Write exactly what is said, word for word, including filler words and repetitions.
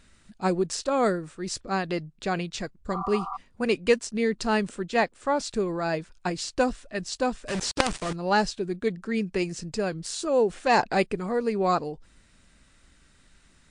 "I would starve," responded Johnny Chuck promptly. "When it gets near time for Jack Frost to arrive, I stuff and stuff and stuff on the last of the good green things until I'm so fat I can hardly waddle."